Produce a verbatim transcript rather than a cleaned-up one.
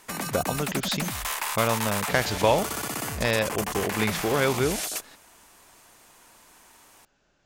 bij andere clubs zien. Maar dan uh, krijgt ze de bal. Uh, op, op linksvoor heel veel.